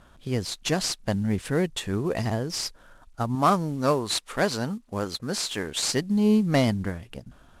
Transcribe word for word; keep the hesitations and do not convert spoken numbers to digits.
He has just been referred to as "among those present was Mister Sidney Mandragon."